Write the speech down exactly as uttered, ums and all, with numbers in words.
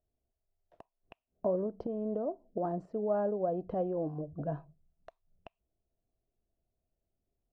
Olutindo wansi waalwo wayitayo omugga.